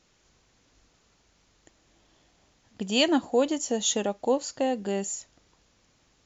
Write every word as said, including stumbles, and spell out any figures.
где находится широковская гэс